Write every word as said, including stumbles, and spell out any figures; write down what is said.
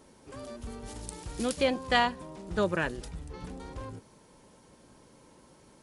Nu tenta dobrali.